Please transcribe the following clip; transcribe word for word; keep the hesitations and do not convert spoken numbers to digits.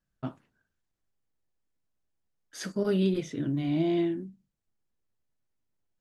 あ、すごいいいですよね。